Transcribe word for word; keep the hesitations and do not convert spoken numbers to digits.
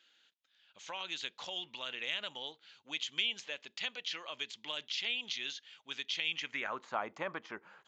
A frog is a cold-blooded animal, which means that the temperature of its blood changes with a change of the outside temperature.